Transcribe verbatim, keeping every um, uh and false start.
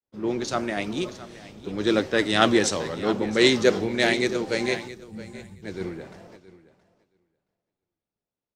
लोगों के सामने आएंगी तो मुझे लगता है कि यहाँ भी ऐसा होगा। लोग मुंबई जब घूमने आएंगे तो वो कहेंगे मैं जरूर जाना है।